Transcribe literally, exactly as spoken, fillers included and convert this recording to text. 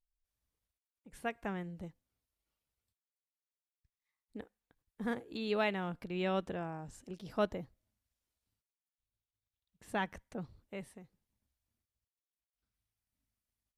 Exactamente. No. Y bueno, escribió otras. El Quijote. Exacto, ese.